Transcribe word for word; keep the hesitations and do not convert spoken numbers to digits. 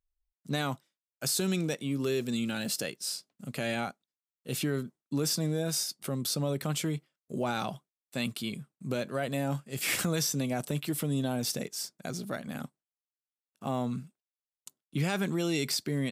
Now, assuming that you live in the United States, okay, I, if you're listening to this from some other country, wow, thank you. But right now, if you're listening, I think you're from the United States as of right now. Um, you haven't really experienced